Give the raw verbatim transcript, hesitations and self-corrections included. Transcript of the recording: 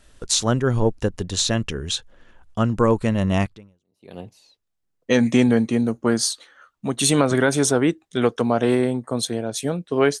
but Slender hoped that the dissenters, unbroken and acting as... Entiendo, entiendo. Pues muchísimas gracias, David. Lo tomaré en consideración todo esto.